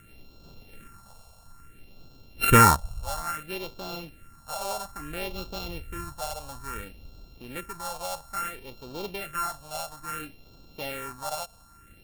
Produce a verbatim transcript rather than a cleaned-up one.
Stop. When I get it from, I order from Morgan County Foods out of Missouri. You look at their website, it's a little bit hard to navigate, so what I